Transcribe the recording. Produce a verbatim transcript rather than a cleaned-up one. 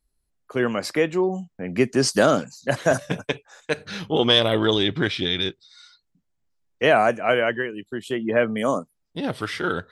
clear my schedule and get this done. Well, man, I really appreciate it. Yeah, I, I, I greatly appreciate you having me on. Yeah, for sure.